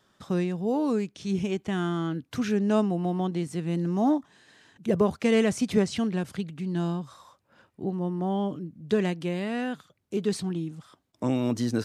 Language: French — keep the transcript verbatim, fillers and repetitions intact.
Notre héros, qui est un tout jeune homme au moment des événements. D'abord, quelle est la situation de l'Afrique du Nord au moment de la guerre et de son livre ? En dix-neuf